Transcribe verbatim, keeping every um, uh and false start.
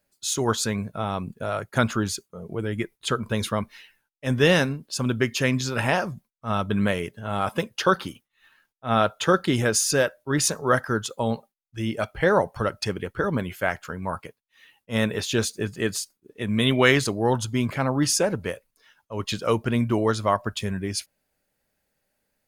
sourcing um, uh, countries where they get certain things from. And then some of the big changes that have uh, been made. Uh, I think Turkey. Uh, Turkey has set recent records on the apparel productivity, apparel manufacturing market. And it's just, it, it's in many ways, the world's being kind of reset a bit, which is opening doors of opportunities.